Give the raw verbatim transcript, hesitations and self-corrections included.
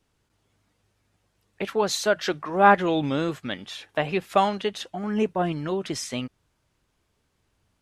It was such a gradual movement that he found it only by noticing.